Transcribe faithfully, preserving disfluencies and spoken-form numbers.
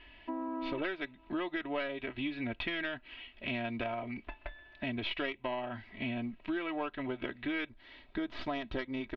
So there's a real good way of using the tuner and um, and a straight bar, and really working with a good good slant technique.